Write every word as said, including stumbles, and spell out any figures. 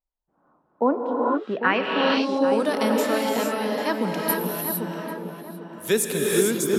Und die iPhone oder Android-App herunterzuladen. This concludes the